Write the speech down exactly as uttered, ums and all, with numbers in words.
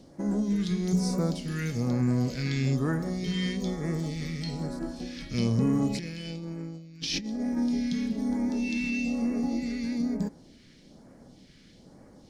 With such rhythm and grace, who can she be?